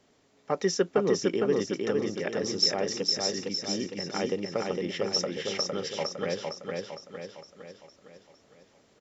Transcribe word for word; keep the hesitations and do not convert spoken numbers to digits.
Participants will be able to determine their exercise capacity and identify conditions such as shortness of breath.